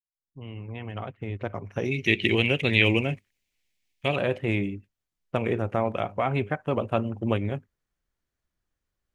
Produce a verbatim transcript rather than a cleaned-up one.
Ừ, nghe mày nói thì tao cảm thấy dễ chịu hơn rất là nhiều luôn á. Có lẽ thì tao nghĩ là tao đã quá nghiêm khắc với bản thân của mình á.